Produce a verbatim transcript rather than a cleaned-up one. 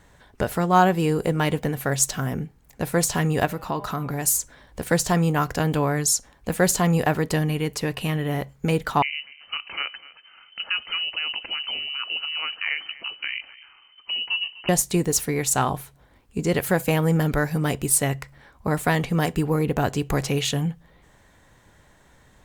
But for a lot of you, it might have been the first time. The first time you ever called Congress, the first time you knocked on doors, the first time you ever donated to a candidate, made calls. Just do this for yourself. You did it for a family member who might be sick, or a friend who might be worried about deportation.